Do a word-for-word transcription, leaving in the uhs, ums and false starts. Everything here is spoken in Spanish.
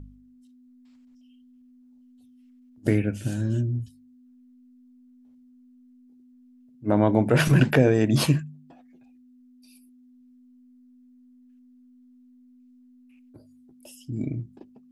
¿Verdad? Vamos a comprar mercadería. Sí.